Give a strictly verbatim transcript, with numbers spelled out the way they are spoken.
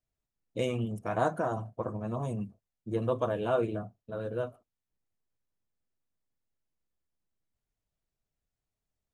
En Caracas, por lo menos en yendo para el Ávila, la verdad.